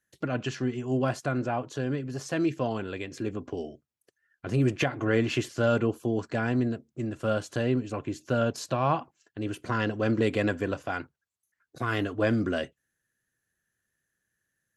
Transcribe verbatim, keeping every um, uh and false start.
but I just it always stands out to me. It was a semi-final against Liverpool. I think it was Jack Grealish's third or fourth game in the in the first team. It was like his third start, and he was playing at Wembley again, a Villa fan, playing at Wembley.